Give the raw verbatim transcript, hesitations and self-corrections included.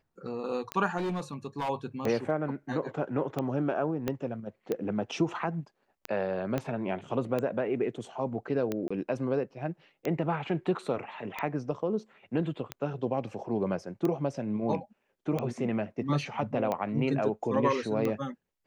اقترح عليه مثلا تطلعوا هي تتمشوا فعلا حاجه. نقطة نقطة مهمة قوي، ان انت لما ت... لما تشوف حد آه مثلا، يعني خلاص بدأ بقى ايه، بقيتوا صحاب وكده والأزمة بدأت تهان، انت بقى عشان تكسر الحاجز ده خالص، ان انتوا تاخ- تاخدوا بعض في خروجه، مثلا تروح مثلا مول، طبعا تروحوا السينما، تتمشوا مشي حتى لو على النيل ممكن او تتفرجوا الكورنيش على سينما شوية. فعلا.